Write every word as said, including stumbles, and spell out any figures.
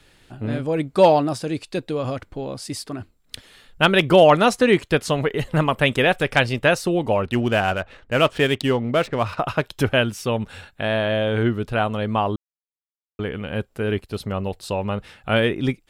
Mm. Vad är det galnaste ryktet du har hört på sistone? Nej, men det galnaste ryktet som, när man tänker efter, kanske inte är så galet. Jo, det är det. Det är att Fredrik Ljungberg ska vara aktuell som eh, huvudtränare i Malmö. Ett rykte som jag har nåtts av. Men eh,